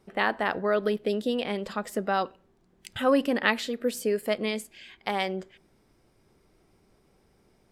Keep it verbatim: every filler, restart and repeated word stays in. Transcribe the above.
that, that worldly thinking, and talks about how we can actually pursue fitness and